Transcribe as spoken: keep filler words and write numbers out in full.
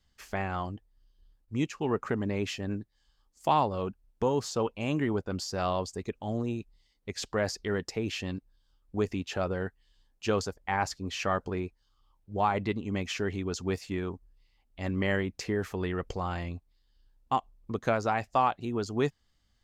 found, mutual recrimination followed, both so angry with themselves they could only express irritation with each other. Joseph asking sharply, "Why didn't you make sure he was with you?" And Mary tearfully replying, "Oh, because I thought he was with